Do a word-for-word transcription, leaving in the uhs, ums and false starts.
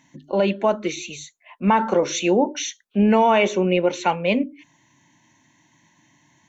La hipòtesi Macro-Sioux no és universalment